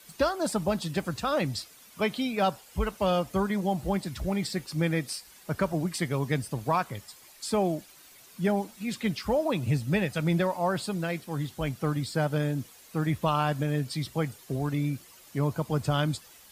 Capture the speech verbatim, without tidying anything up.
done this a bunch of different times. Like he uh, put up uh, thirty-one points in twenty-six minutes a couple weeks ago against the Rockets. So, you know, he's controlling his minutes. I mean, there are some nights where he's playing thirty-seven, thirty-five minutes. He's played forty, you know, a couple of times.